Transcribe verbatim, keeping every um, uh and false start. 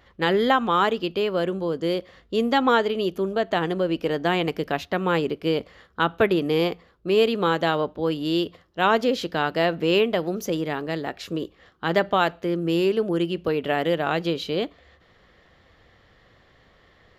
நல்லா மாறிக்கிட்டே வரும்போது இந்த மாதிரி நீ துன்பத்தை அனுபவிக்கிறது தான் எனக்கு கஷ்டமாக இருக்குது அப்படின்னு மேரி மாதாவை போய் ராஜேஷுக்காக வேண்டவும் செய்கிறாங்க லக்ஷ்மி. அதை பார்த்து மேலும் உருகி போயிடுறாரு ராஜேஷ்.